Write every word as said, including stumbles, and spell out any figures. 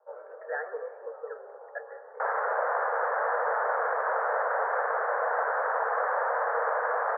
Die kleine Siedlung liegt an der See.